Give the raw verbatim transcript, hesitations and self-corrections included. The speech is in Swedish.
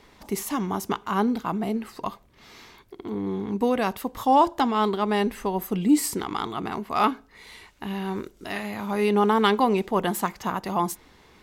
tillsammans med andra människor. Mm, både att få prata med andra människor och få lyssna med andra människor. Jag har ju någon annan gång i podden sagt här att jag har en